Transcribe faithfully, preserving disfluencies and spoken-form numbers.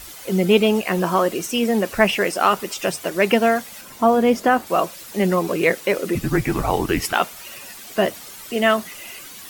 in the knitting and the holiday season. The pressure is off. It's just the regular holiday stuff. Well, in a normal year, it would be the regular holiday stuff. But, you know,